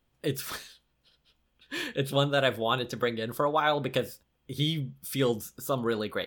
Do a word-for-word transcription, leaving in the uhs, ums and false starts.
it's it's one that I've wanted to bring in for a while because he fields some really great